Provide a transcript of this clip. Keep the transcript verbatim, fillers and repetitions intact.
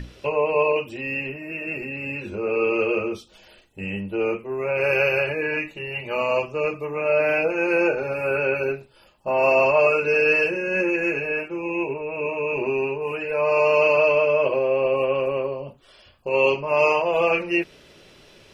O Jesus, in the breaking of the bread, Alleluia. O magnify